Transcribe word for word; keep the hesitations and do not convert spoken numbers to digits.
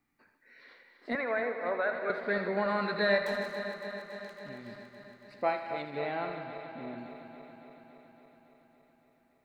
Anyway, well, that's what's been going on today. And Spike came down and